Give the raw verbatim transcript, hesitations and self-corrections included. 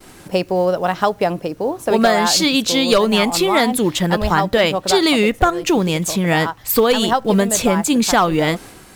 我们是一支由年轻人组成的团队，致力于帮助年轻人，所以我们前进校园。